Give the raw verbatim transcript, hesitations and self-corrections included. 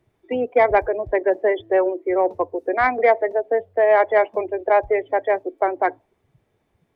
știi, chiar dacă nu se găsește un sirop făcut în Anglia, se găsește aceeași concentrație și aceeași substanță